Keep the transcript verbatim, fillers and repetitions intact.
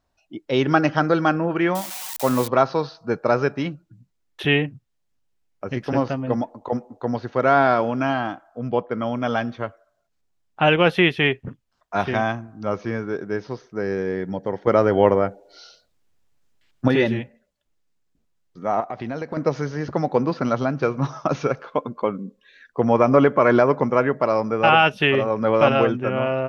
e ir manejando el manubrio con los brazos detrás de ti. Sí. Así como, como, como, como si fuera una, un bote, ¿no? Una lancha. Algo así, sí. Ajá, sí. Así de, de esos de motor fuera de borda. Muy sí, bien. Sí. A, a final de cuentas, así es como conducen las lanchas, ¿no? O sea, con, con, como dándole para el lado contrario para donde dan, ah, sí, para donde dan vuelta, donde ¿no?